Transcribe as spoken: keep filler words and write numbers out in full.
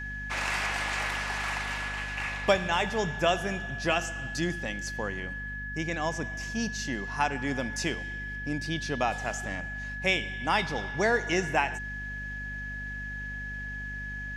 But Nigel doesn't just do things for you. He can also teach you how to do them too. He can teach you about test stand. Hey, Nigel, where is that